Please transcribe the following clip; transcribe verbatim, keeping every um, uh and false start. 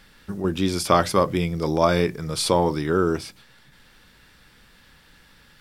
where Jesus talks about being the light and the salt of the earth.